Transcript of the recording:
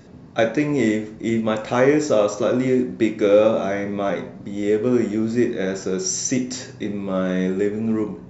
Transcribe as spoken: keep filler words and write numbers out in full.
I think if if my tyres are slightly bigger I might be able to use it as a seat in my living room